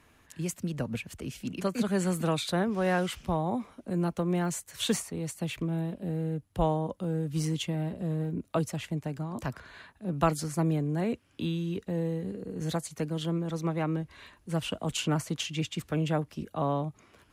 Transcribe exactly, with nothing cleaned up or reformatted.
Jest mi dobrze w tej chwili. To trochę zazdroszczę, bo ja już po, natomiast wszyscy jesteśmy po wizycie Ojca Świętego. Tak. Bardzo znamiennej i z racji tego, że my rozmawiamy zawsze o trzynasta trzydzieści w poniedziałki o